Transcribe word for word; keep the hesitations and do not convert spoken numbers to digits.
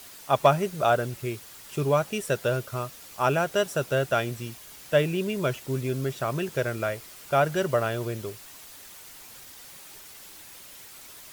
अपाहिज ॿारनि खे शुरूआती सतह खां आलातर सतह ताईं जी तइलीमी मश्ग़ूलियुनि में शामिल करण लाइ कारगर बणायो वेंदो।